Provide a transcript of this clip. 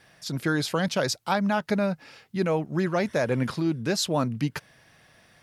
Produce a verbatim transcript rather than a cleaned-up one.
Fast and Furious franchise. I'm not going to, you know, rewrite that and include this one because